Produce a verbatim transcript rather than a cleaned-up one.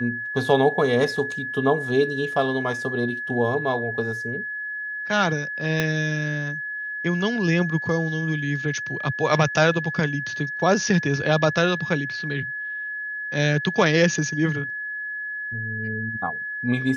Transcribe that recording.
o pessoal não conhece ou que tu não vê ninguém falando mais sobre ele que tu ama, alguma coisa assim? Cara, é... eu não lembro qual é o nome do livro. É tipo, a, Po- a Batalha do Apocalipse, tenho quase certeza. É a Batalha do Apocalipse, isso mesmo. É, tu conhece esse livro? Hum, Não. Me,